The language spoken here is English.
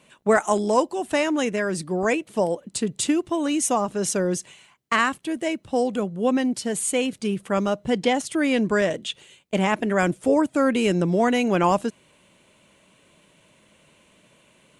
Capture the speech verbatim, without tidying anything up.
where a local family there is grateful to two police officers after they pulled a woman to safety from a pedestrian bridge. It happened around four thirty in the morning when officers